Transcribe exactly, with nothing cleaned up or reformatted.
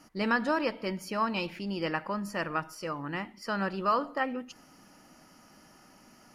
Le maggiori attenzioni ai fini della conservazione sono rivolte agli uccelli.